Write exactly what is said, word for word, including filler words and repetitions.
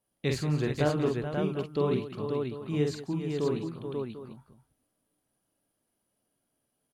Es un retablo pictórico y escultórico.